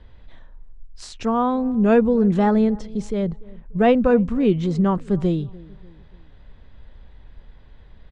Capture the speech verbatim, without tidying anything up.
"Strong, noble, and valiant," he said, "Rainbow Bridge is not for thee."